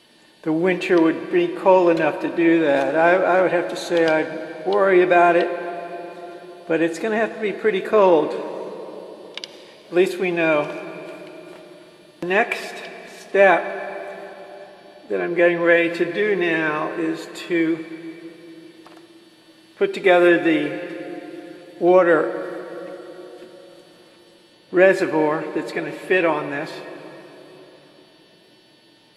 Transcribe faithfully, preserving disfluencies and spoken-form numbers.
the winter would be cold enough to do that. I, I would have to say I'd worry about it, but it's going to have to be pretty cold. At least we know. The next step that I'm getting ready to do now is to put together the water reservoir that's going to fit on this.